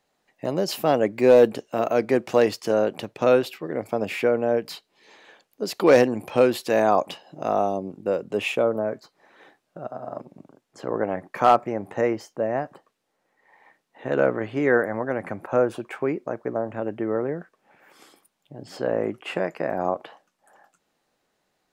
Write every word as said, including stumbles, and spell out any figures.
And let's find a good uh, a good place to, to post. We're going to find the show notes. Let's go ahead and post out um, the, the show notes. Um, so we're going to copy and paste that. Head over here and we're going to compose a tweet like we learned how to do earlier. And say, check out